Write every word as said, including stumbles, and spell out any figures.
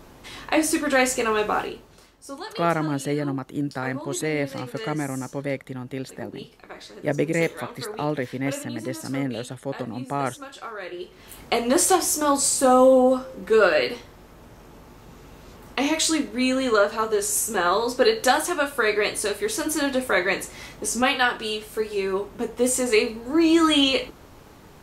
I have super dry skin on my body. Klarar man sig genom att inta en posé framför kamerorna på väg till någon tillställning. Jag begrep faktiskt aldrig finessen med dessa menlösa foton om par. And this stuff smells so good. I actually really love how this smells, but it does have a fragrance, so if you're sensitive to fragrance, this might not be for you, but this is a really